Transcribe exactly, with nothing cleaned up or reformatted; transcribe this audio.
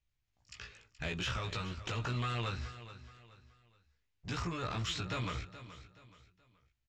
Hij beschouwt dan telkenmale de groene Amsterdammer